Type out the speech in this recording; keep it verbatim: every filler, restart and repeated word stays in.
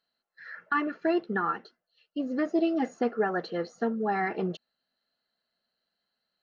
I'm afraid not. He's visiting a sick relative somewhere in